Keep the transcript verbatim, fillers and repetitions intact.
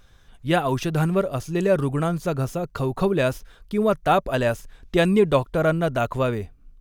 या औषधांवर असलेल्या रुग्णांचा घसा खवखवल्यास किंवा ताप आल्यास त्यांनी डॉक्टरांना दाखवावे.